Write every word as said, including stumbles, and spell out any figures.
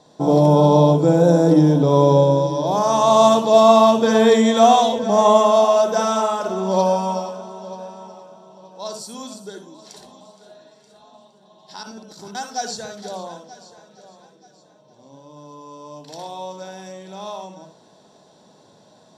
واویلا واویلا مادر وا با سوز بگو هم بخونن قشنگا واویلا